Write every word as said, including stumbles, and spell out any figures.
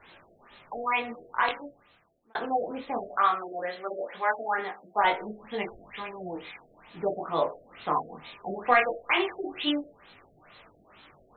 And I just, you know, we think um, there's a little bit to work on, but it's an extremely difficult song. And before I get any critique,